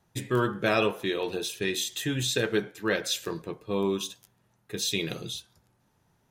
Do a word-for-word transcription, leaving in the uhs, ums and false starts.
Gettysburg Battlefield has faced two separate threats from proposed casinos.